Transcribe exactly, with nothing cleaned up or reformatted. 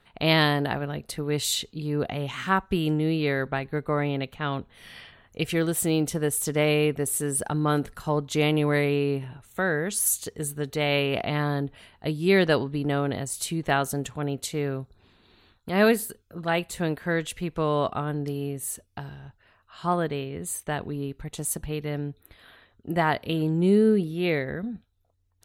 And I would like to wish you a happy New Year by Gregorian account. If you're listening to this today, this is a month called January first is the day, and a year that will be known as two thousand twenty-two. I always like to encourage people on these uh, holidays that we participate in that a new year